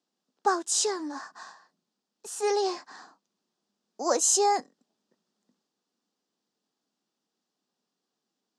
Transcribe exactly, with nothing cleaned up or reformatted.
抱歉了，司令，我先……